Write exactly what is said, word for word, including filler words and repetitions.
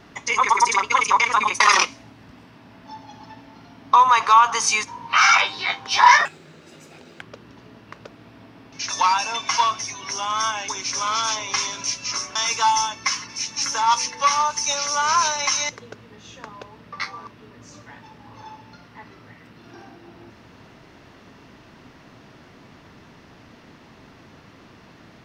Oh my god, this user. Hey, you jerk! Why the fuck you lying? Which lying? My god, stop fucking lying.